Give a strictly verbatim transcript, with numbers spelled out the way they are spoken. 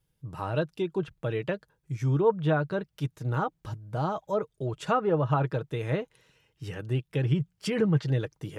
भारत के कुछ पर्यटक यूरोप जाकर कितना भद्दा और ओछा व्यवहार करते हैं, यह देख कर ही चिढ़ मचने लगती है।